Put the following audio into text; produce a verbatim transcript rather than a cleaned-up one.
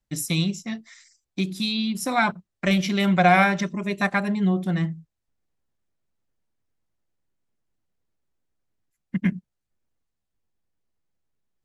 essência e que, sei lá, pra gente lembrar de aproveitar cada minuto, né?